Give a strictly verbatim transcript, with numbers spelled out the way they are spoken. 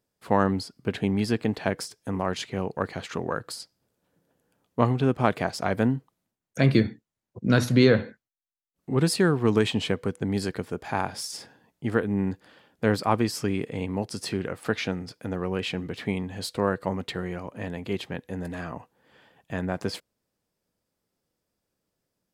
forms between music and text in large-scale orchestral works. Welcome to the podcast, Ivan. Thank you. Nice to be here. What is your relationship with the music of the past? You've written, there's obviously a multitude of frictions in the relation between historical material and engagement in the now, and that this